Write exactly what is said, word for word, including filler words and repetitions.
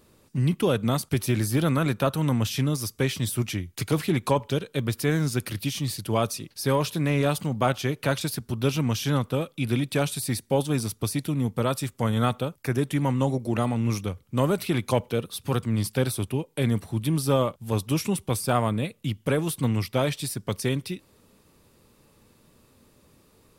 Нито една специализирана летателна машина за спешни случаи. Такъв хеликоптер е безценен за критични ситуации. Все още не е ясно обаче как ще се поддържа машината и дали тя ще се използва и за спасителни операции в планината, където има много голяма нужда. Новият хеликоптер, според Министерството, е необходим за въздушно спасяване и превоз на нуждаещи се пациенти